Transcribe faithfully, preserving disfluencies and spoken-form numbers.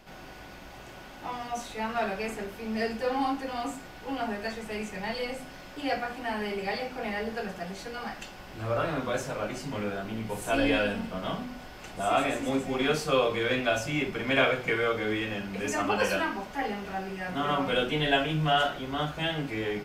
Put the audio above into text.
Vamos llegando a lo que es el fin del tomo. Tenemos unos detalles adicionales y la página de Legales con Heraldo lo está leyendo mal. La verdad que me parece rarísimo lo de la mini postal sí. ahí adentro, ¿no? La verdad sí, que sí, es muy sí, curioso sí. que venga así, primera vez que veo que vienen es de que esa manera. Es una postal en realidad. No, pero... no, pero tiene la misma imagen que,